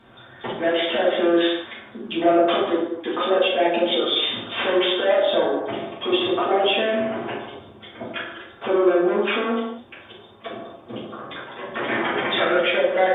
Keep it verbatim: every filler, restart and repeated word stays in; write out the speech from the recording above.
Next test is you want to put the, the clutch back into full start, so push the clutch in, put it in neutral, turn the truck back